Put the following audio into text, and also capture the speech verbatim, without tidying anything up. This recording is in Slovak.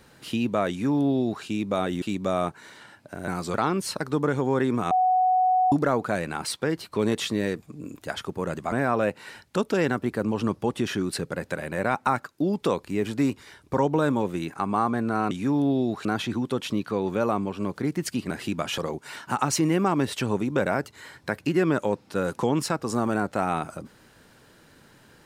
Chýbajú, chýbajú, chýba názor Franc, ak dobre hovorím, a Dúbravka je naspäť, konečne, ťažko povedať, ale toto je napríklad možno potešujúce pre trénera. Ak útok je vždy problémový a máme na juh našich útočníkov veľa možno kritických chýbašrov a asi nemáme z čoho vyberať, tak ideme od konca, to znamená tá